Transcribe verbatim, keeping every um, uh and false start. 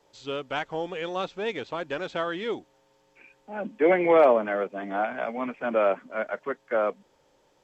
Uh, back home in Las Vegas. Hi, Dennis. How are you? I'm doing well and everything. I, I want to send a, a, a quick uh,